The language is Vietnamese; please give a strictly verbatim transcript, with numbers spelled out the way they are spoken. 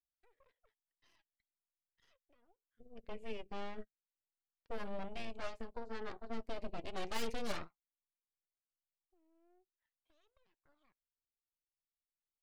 Cái gì ta? Thường muốn đi bay sang quốc gia nào quốc gia kia thì phải đi máy bay chứ nhỉ?